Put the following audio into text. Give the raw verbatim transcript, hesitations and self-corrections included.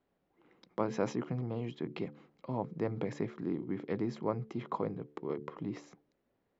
but subsequently managed to get all of them back safely with at least one thief caught in the police.